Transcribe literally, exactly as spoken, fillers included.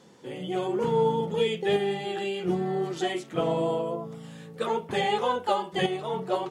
Ayant l'oubli des rilous, j'exclore. Canteron, canteron, canteron.